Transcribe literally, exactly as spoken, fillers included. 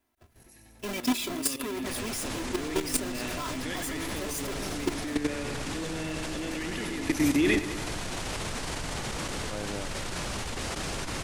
In addition, the school has recently increased those funds as an investment.